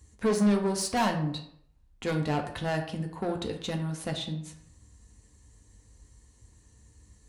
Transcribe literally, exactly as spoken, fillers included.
Prisoner will stand, droned out the clerk in the Court of General Sessions.